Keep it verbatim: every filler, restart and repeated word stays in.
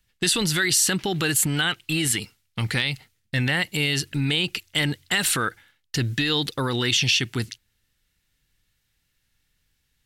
This one's very simple, but it's not easy, okay? And that is make an effort to build a relationship with